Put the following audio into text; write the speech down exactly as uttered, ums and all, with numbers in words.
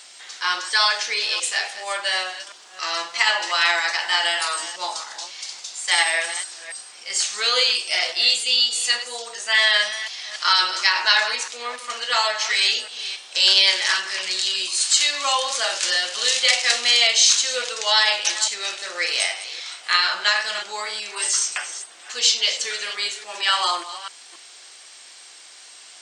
um, Dollar Tree, except for the um, paddle wire. I got that at um, Walmart. So it's really an easy, simple design. Um, got my Resform from the Dollar Tree, and I'm going to use two rolls of the blue deco mesh, two of the white, and two of the red. I'm not going to bore you with pushing it through the Resform, y'all.